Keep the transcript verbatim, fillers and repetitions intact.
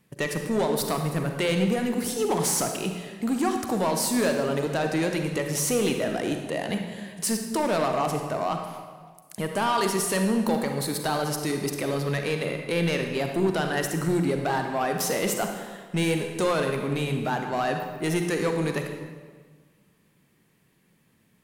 Tiedätkö puolustaa, mitä mä teen, niin vielä niin kuin himassakin. Niin kuin jatkuvalla syötöllä niin kuin täytyy jotenkin tiedätkö, selitellä itseäni. Et se on todella rasittavaa. Ja tää oli siis se mun kokemus just tällaisesta tyypistä, kello on semmonen ener- energia. Puhutaan näistä good ja bad vibeseista. Niin toi oli niin, kuin niin bad vibe. Ja sitten joku nyt